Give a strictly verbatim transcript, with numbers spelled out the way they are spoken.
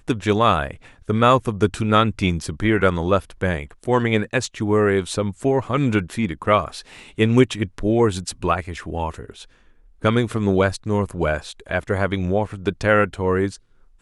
fifth of July, the mouth of the Tunantins appeared on the left bank, forming an estuary of some four hundred feet across, in which it pours its blackish waters. Coming from the west-northwest, after having watered the territories